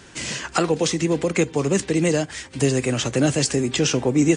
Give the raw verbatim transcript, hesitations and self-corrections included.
Algo positivo porque por vez primera, desde que nos atenaza este dichoso COVID